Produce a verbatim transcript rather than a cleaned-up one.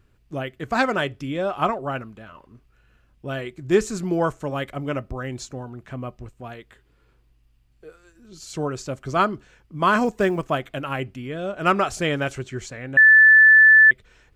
like, if I have an idea, I don't write them down. Like, this is more for, like, I'm going to brainstorm and come up with, like, uh, sort of stuff. Because I'm, my whole thing with, like, an idea, and I'm not saying that's what you're saying now. Like,